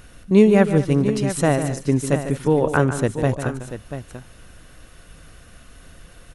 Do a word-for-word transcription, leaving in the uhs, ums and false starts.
Nearly everything that he says has been said before and said better.